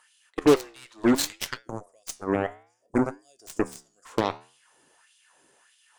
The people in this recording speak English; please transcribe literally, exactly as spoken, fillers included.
It will lead Lucy travel across the room and the light of the summer frost.